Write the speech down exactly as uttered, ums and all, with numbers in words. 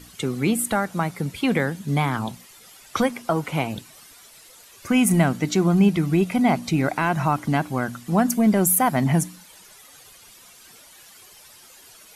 to restart my computer now. Click OK. Please note that you will need to reconnect to your ad hoc network once Windows seven has